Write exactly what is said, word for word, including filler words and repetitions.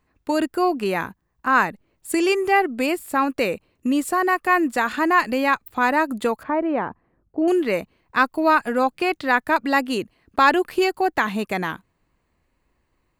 ᱯᱟᱹᱨᱠᱟᱹᱣ ᱜᱮᱭᱟ ᱟᱨ ᱥᱤᱞᱤᱱᱰᱟᱨ ᱵᱮᱥ ᱥᱟᱣᱛᱮ ᱱᱤᱥᱟᱹᱱ ᱟᱠᱟᱱ ᱡᱟᱦᱟᱱᱟᱜ ᱨᱮᱭᱟᱜ ᱯᱷᱟᱨᱟᱠ ᱡᱚᱠᱷᱟᱭ ᱨᱮᱭᱟᱜ ᱠᱩᱱ ᱨᱮ ᱟᱠᱚᱣᱟᱜ ᱨᱚᱠᱮᱴ ᱨᱟᱠᱟᱵ ᱞᱟᱹᱜᱤᱫ ᱯᱟᱹᱨᱩᱠᱷᱤᱭᱟᱹ ᱠᱚ ᱛᱟᱦᱮᱸ ᱠᱟᱱᱟ ᱾